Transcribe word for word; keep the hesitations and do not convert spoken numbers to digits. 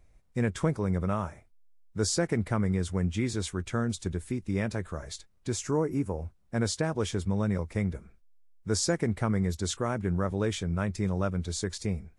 In a twinkling of an eye. The second coming is when Jesus returns to defeat the Antichrist, destroy evil, and establish his millennial kingdom. The second coming is described in Revelation nineteen eleven to sixteen.